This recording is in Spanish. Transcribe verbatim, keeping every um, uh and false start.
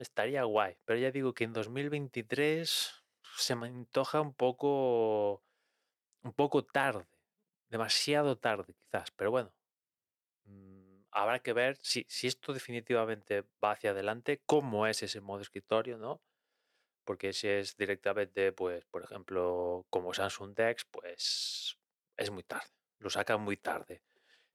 estaría guay, pero ya digo que en dos mil veintitrés se me antoja un poco, un poco tarde, demasiado tarde quizás, pero bueno, mmm, habrá que ver si, si esto definitivamente va hacia adelante, cómo es ese modo escritorio, ¿no? Porque si es directamente, pues, por ejemplo, como Samsung D eX, pues es muy tarde, lo sacan muy tarde.